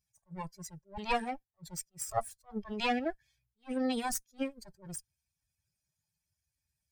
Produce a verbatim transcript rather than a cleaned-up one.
इसको मैं अच्छे से धो लिया है और जो इसकी सॉफ्ट सॉफ्ट डंडियाँ है ना, ये हमने यूज़ की है जो थोड़ी सी